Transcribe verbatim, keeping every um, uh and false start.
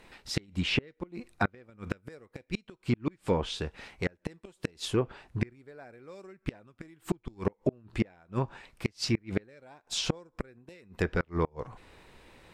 se i discepoli avevano davvero capito chi lui fosse e al tempo stesso di rivelare loro il piano per il futuro, un piano che si rivelerà sorprendente per loro.